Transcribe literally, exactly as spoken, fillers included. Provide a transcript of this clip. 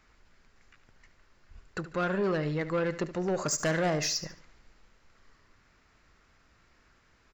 Тупорылая, я говорю, ты плохо стараешься.